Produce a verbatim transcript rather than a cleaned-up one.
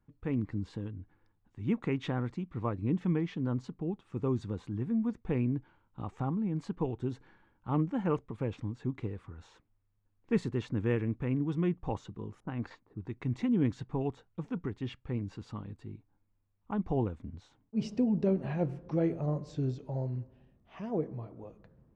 Pain Concern, the U K charity providing information and support for those of us living with pain, our family and supporters, and the health professionals who care for us. This edition of Airing Pain was made possible thanks to the continuing support of the British Pain Society. I'm Paul Evans. We still don't have great answers on how it might work.